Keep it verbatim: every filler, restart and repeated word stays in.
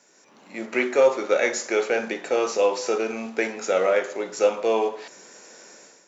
you break off with your ex-girlfriend because of certain things ah right for example